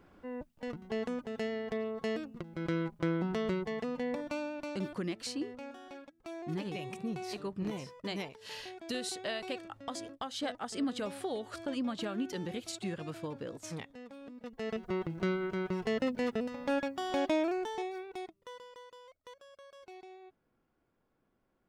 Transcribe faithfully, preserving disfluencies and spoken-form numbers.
Een connectie? Nee. Ik denk niet. Ik ook niet. Nee. nee. nee. Dus uh, kijk, als, als, je, als iemand jou volgt, kan iemand jou niet een bericht sturen bijvoorbeeld. Nee.